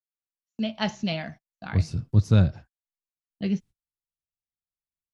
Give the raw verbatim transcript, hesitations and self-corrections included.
A snare. Sorry. What's, the, what's that? Like a